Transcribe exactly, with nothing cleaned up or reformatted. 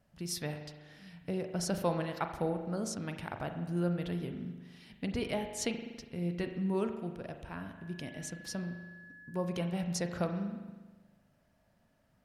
blive svært. Øh, og så får man en rapport med, som man kan arbejde videre med derhjemme. Men det er tænkt, øh, den målgruppe af par, vi gerne, altså, som, hvor vi gerne vil have dem til at komme